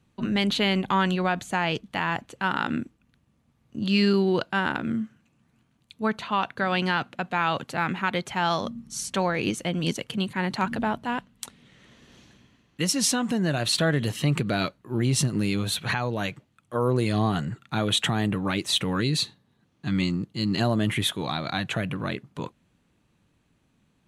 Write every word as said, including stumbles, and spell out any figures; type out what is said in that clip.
mention on your website that um, you um, were taught growing up about um, how to tell stories in music. Can you kind of talk about that? This is something that I've started to think about recently. It was how, like, early on I was trying to write stories. I mean, in elementary school, I, I tried to write books.